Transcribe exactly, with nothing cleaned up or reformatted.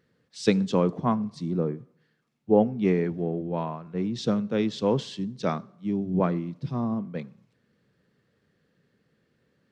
盛在筐子裏，往耶和華你上帝所選擇要為他名